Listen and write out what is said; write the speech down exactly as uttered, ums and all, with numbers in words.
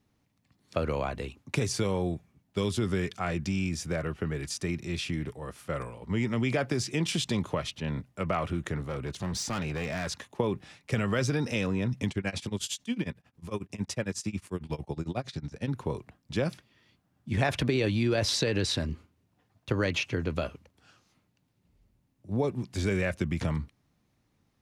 photo I D. Okay, so those are the I Ds that are permitted, state-issued or federal. We, you know, we got this interesting question about who can vote. It's from Sunny. They ask, quote, can a resident alien, international student, vote in Tennessee for local elections, end quote. Jeff? You have to be a U S citizen to register to vote. What, do they have to become